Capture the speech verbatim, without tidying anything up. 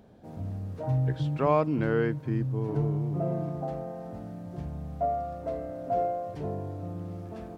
Extraordinary people.